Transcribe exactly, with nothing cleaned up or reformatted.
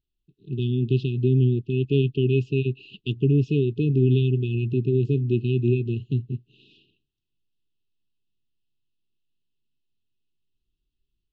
गाँव के शादी में होते हैं तो थोड़े से अकड़ू से होते हैं दूल्हे और बाराती, तो वो सब दिखाई दिया था।